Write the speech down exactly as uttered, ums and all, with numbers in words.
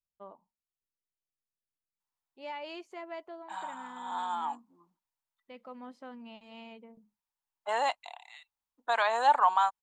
Y ahí se ve todo un Ah, trama de cómo son ellos. es de- pero es de romance.